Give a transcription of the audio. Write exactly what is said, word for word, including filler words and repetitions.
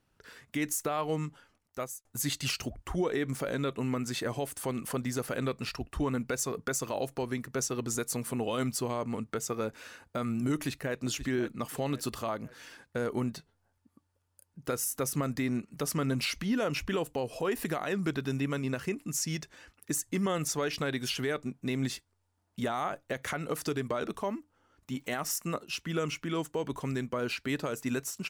geht es darum, dass sich die Struktur eben verändert und man sich erhofft, von, von dieser veränderten Struktur einen bessere, bessere Aufbauwinkel, bessere Besetzung von Räumen zu haben und bessere ähm, Möglichkeiten, das Spiel nach vorne zu tragen. Äh, und dass, dass man den, dass man einen Spieler im Spielaufbau häufiger einbindet, indem man ihn nach hinten zieht, ist immer ein zweischneidiges Schwert. Nämlich, ja, er kann öfter den Ball bekommen. Die ersten Spieler im Spielaufbau bekommen den Ball später als die letzten